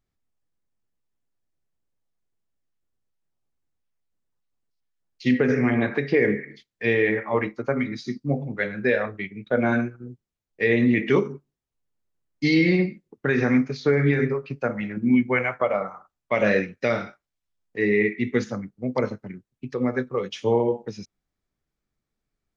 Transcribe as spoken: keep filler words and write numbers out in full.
Sí, pues imagínate que eh, ahorita también estoy como con ganas de abrir un canal en YouTube y precisamente estoy viendo que también es muy buena para, para editar eh, y pues también como para sacarle un poquito más de provecho pues